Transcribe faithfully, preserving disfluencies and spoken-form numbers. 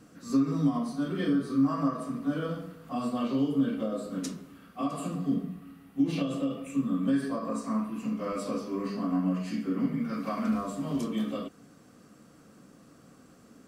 զննում անցնելու և այդ զնման արդյունքները հանձնաժողով ներկայացնելու։ Արդյունքում Բուշ հաստատությունը մեծ պատասխանատվություն կայացված որոշման համար չի կրում, ինքը ընդամենը ասում է, որ ենթադրում